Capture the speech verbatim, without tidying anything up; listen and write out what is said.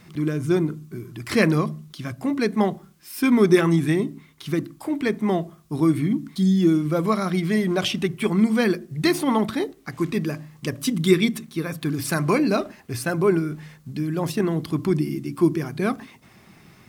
de la zone de Créanor, qui va complètement se moderniser, qui va être complètement revue, qui va voir arriver une architecture nouvelle dès son entrée, à côté de la, de la petite guérite qui reste le symbole, là, le symbole de l'ancien entrepôt des, des coopérateurs.